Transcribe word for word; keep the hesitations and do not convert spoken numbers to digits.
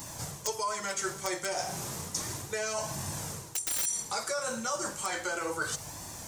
a volumetric pipette. Now, I've got another pipette over here.